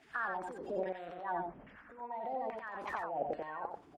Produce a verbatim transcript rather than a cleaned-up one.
อ่านหนังสือพิมพ์มายังทำไมเรื่องนั้นกลายเป็นข่าวใหญ่ไปแล้ว